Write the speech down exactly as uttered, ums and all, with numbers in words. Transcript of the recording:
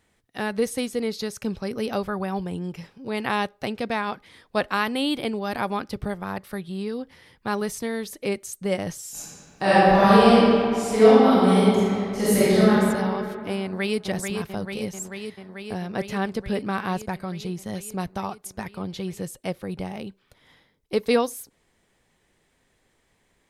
Uh, this season is just completely overwhelming. When I think about what I need and what I want to provide for you, my listeners, it's this. A quiet, still moment to center myself and readjust my focus. Um, a time to put my eyes back on Jesus, my thoughts back on Jesus every day. It feels